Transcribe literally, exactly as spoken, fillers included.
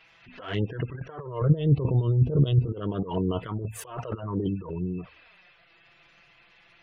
Interpretarono l'evento come un intervento della Madonna camuffata da nobildonna.